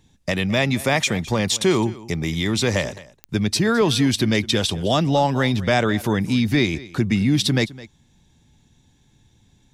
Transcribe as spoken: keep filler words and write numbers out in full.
and in manufacturing plants too in the years ahead. The materials used to make just one long-range battery for an E V could be used to make